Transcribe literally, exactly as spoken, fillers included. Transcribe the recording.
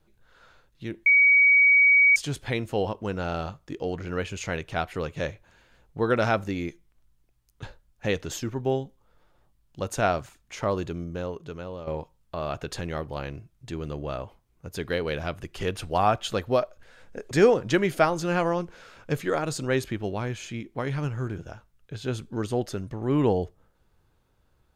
you. It's just painful when uh, the older generation is trying to capture, like, hey, we're going to have the, hey, at the Super Bowl, let's have Charlie D'Amelio uh, at the ten-yard line doing the woe. That's a great way to have the kids watch. Like, what? Doing? Jimmy Fallon's going to have her on? If you're Addison Rae's people, why is she, why are you having her do that? It just results in brutal